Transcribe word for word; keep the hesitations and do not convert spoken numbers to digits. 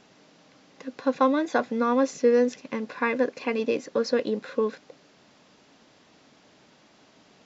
the performance of normal students and private candidates also improved